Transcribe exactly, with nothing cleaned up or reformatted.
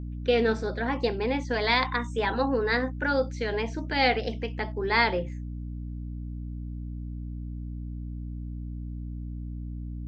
que nosotros aquí en Venezuela hacíamos unas producciones súper espectaculares.